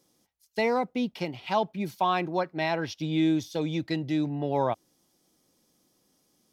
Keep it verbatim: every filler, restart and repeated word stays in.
Therapy can help you find what matters to you so you can do more of it.